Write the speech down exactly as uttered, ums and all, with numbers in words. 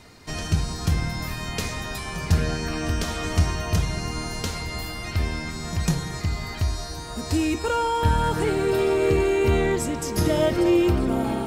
The people hears its deadly cry.